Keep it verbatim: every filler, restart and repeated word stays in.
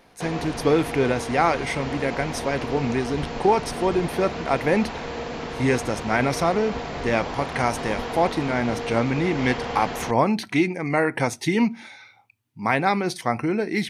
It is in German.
zehnter zwölfter Das Jahr ist schon wieder ganz weit rum. Wir sind kurz vor dem vierten Advent. Hier ist das Niners Huddle, der Podcast der forty-niners Germany mit Upfront gegen America's Team. Mein Name ist Frank Höhle, ich